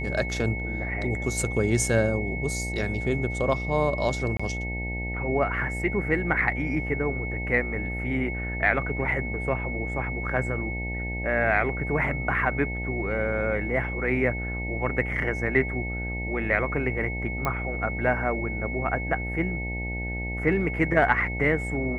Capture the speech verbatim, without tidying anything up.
اكشن كل حاجة. وقصه كويسه، وبص يعني فيلم بصراحه عشرة من عشرة. هو حسيته فيلم حقيقي كده ومتكامل، في علاقة واحد بصاحبه وصاحبه خذله، آه علاقة واحد بحبيبته آه اللي هي حورية وبرضك خذلته، والعلاقة اللي كانت تجمعهم قبلها وان ابوها قتل. لا، فيلم فيلم كده احداثه